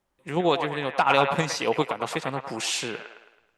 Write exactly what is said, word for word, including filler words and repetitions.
如果就是那种大量喷血，我会感到非常的不适。